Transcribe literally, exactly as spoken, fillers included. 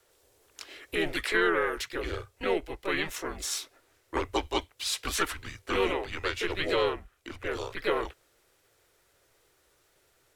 In the Kerr article, yeah. No, but by inference. Right, but, but specifically, the no, no, you mentioned it'll be gone. It'll be gone. Be gone.